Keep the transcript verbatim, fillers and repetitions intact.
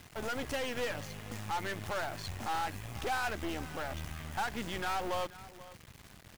But let me tell you this, I'm impressed. I gotta be impressed. How could you not love